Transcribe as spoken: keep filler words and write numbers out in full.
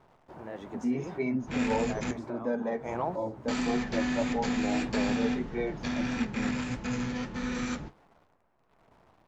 And as you can These see, fins evolve into the legs panels. of the foot that support long vertebrates and sinews.